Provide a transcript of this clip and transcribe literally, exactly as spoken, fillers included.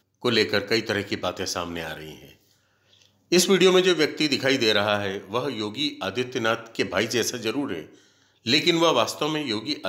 को लेकर कई तरह की बातें सामने आ रही हैं। इस वीडियो में जो व्यक्ति दिखाई दे रहा है वह योगी आदित्यनाथ के भाई जैसा जरूर है, लेकिन वह वास्तव में योगी